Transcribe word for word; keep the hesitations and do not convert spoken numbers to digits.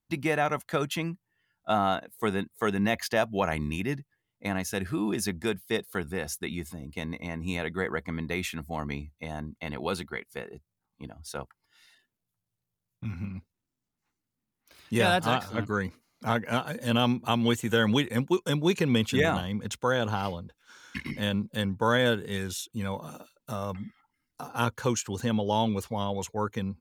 to get out of coaching uh, for the for the next step, what I needed. And I said, who is a good fit for this that you think? And and he had a great recommendation for me, and and it was a great fit, it, you know, so. Mm-hmm. Yeah, yeah, that's excellent. I agree. I, I, and I'm I'm with you there, and we and we, and we can mention yeah. the name. It's Brad Highland, and and Brad is, you know, uh, um, I coached with him along with while I was working